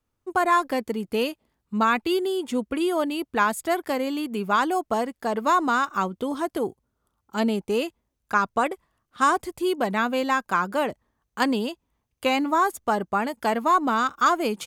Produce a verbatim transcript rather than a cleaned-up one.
પરંપરાગત રીતે, માટીની ઝૂંપડીઓની પ્લાસ્ટર કરેલી દિવાલો પર કરવામાં આવતું હતું અને તે કાપડ, હાથથી બનાવેલા કાગળ અને કેનવાસ પર પણ કરવામાં આવે છે.